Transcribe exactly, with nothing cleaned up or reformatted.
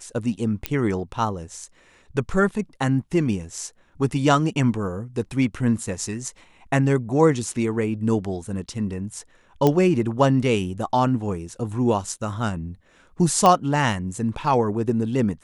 guests of the imperial palace, the perfect Anthemius, with the young emperor, the three princesses, and their gorgeously arrayed nobles and attendants, awaited one day the envoys of Ruas the Hun, who sought lands and power within the limits